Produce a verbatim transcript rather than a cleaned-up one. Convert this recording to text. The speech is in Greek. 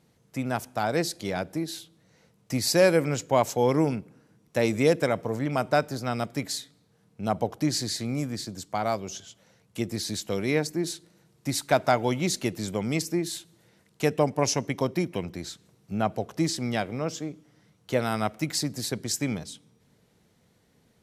την αυταρέσκειά της, τις έρευνες που αφορούν τα ιδιαίτερα προβλήματά της να αναπτύξει, να αποκτήσει συνείδηση της παράδοσης και της ιστορίας της, της καταγωγής και της δομής της και των προσωπικότητων της, να αποκτήσει μια γνώση και να αναπτύξει τις επιστήμες.